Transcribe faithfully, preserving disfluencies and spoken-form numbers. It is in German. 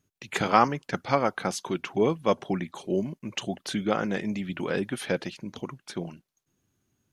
Die Keramik der Paracas-Kultur war polychrom und trug Züge einer individuell gefertigten Produktion.